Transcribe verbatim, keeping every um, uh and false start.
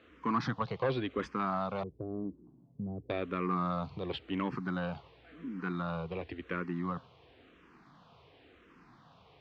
Conosce qualche cosa di questa realtà nata dal, dallo spin-off delle, del, dell'attività di U R?